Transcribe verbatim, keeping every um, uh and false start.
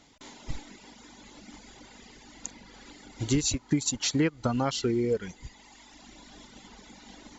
десять тысяч лет до нашей эры